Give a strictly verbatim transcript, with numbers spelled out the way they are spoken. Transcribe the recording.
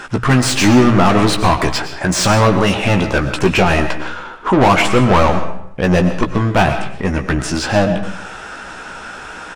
The prince drew them out of his pocket and silently handed them to the giant, who washed them well and then put them back in the prince's head.